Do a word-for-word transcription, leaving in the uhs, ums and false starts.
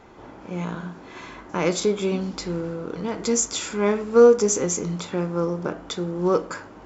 ya I actually dream to not just travel just as in travel but to work